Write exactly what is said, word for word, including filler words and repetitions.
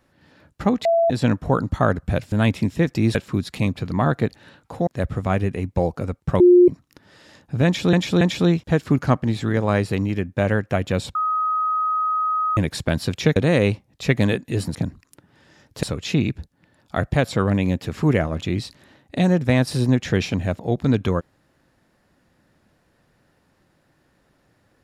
Protein is an important part of pet food. In the nineteen fifties, pet foods came to the market that provided a bulk of the protein. Eventually, eventually, eventually, pet food companies realized they needed better, digestible, inexpensive chicken. Today, chicken it isn't so cheap. Our pets are running into food allergies, and advances in nutrition have opened the door